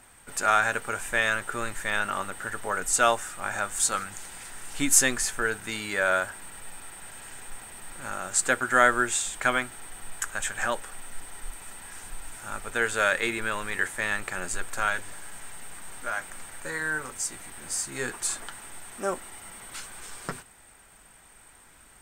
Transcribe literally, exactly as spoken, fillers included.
But, uh, I had to put a fan, a cooling fan, on the printer board itself. I have some heat sinks for the uh, uh, stepper drivers coming. That should help. Uh, but there's a eighty millimeter fan kind of zip tied back there. Let's see if you can see it. Nope.